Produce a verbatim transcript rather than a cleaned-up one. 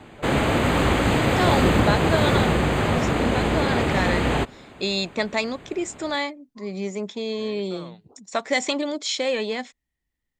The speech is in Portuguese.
Então, bacana. Super bacana, cara. E tentar ir no Cristo, né. Dizem É, que então. só que é sempre muito cheio, aí é